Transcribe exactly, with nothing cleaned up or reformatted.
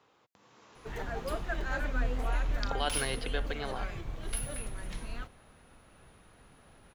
Ладно, я тебя поняла.